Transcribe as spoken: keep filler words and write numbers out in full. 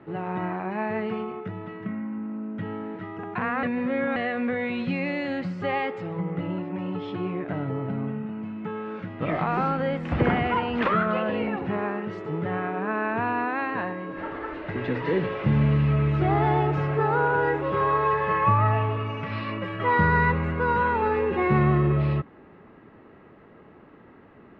light. I remember you said don't leave me here alone, but all that's dead ain't gone past tonight. You just did. Just close your eyes, the sun's going down.